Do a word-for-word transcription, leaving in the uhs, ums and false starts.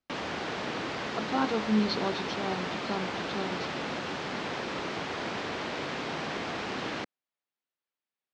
A part of me is also trying to come to terms with it.